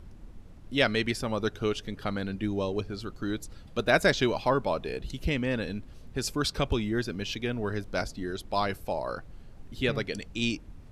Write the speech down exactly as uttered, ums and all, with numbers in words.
yeah, maybe some other coach can come in and do well with his recruits. But that's actually what Harbaugh did. He came in and his first couple years at Michigan were his best years by far. He had like an eight